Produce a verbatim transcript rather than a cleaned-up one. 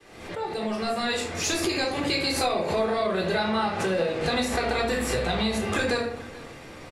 Naprawdę można znaleźć wszystkie gatunki, jakie są. Horrory, dramaty. Tam jest ta tradycja, tam jest ukryte